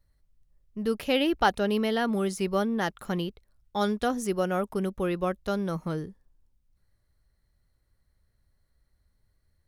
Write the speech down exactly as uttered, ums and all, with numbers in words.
দুখেৰেই পাতনি মেলা মোৰ জীৱন নাটখনিত অন্তঃজীৱনৰ কোনো পৰিৱৰ্ত্তন নহল